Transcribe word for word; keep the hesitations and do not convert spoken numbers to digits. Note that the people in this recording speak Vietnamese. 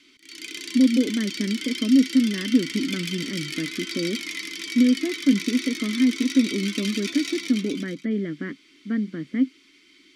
Một bộ bài chắn sẽ có một trăm lá biểu thị bằng hình ảnh và chữ số. Nếu xét phần chữ sẽ có hai chữ tương ứng giống với các chất trong bộ bài tây là vạn, văn và sách.